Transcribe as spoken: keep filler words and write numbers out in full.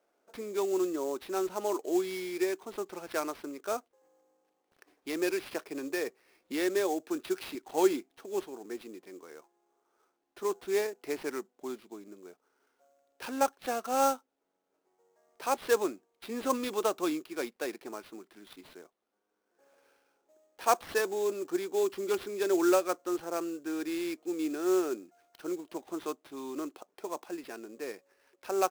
같은 경우는요, 지난 삼월 오일에 컨설트를 하지 않았습니까? 예매를 시작했는데 예매 오픈 즉시 거의 초고속으로 매진이 된 거예요. 트로트의 대세를 보여주고 있는 거예요. 탈락자가 탑세븐, 진선미보다 더 인기가 있다, 이렇게 말씀을 드릴 수 있어요. 탑세븐 그리고 준결승전에 올라갔던 사람들이 꾸미는 전국 투어 콘서트는 파, 표가 팔리지 않는데 탈락